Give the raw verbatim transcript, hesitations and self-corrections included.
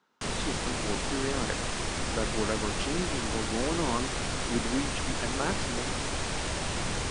It's just a more periodic, that whatever changes were going on would reach a maximum